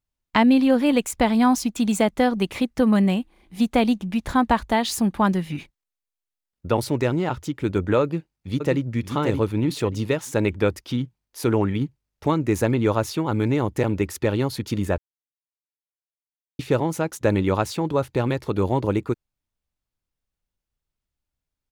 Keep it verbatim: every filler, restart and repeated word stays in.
Améliorer l'expérience utilisateur des crypto-monnaies, Vitalik Buterin partage son point de vue. Dans son dernier article de blog, Vitalik Buterin Vitalik. est revenu sur diverses anecdotes qui, selon lui, pointent des améliorations à mener en termes d'expérience utilisateur. Différents axes d'amélioration doivent permettre de rendre l'écosystème